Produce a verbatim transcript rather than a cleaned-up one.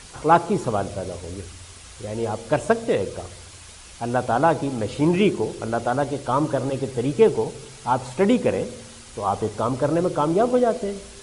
अखलाकी सवाल पैदा होंगे। यानी आप कर सकते हैं काम, अल्लाह ताला की मशीनरी को, अल्लाह ताला के काम करने के तरीके को आप स्टडी करें तो आप एक काम करने में कामयाब हो जाते हैं।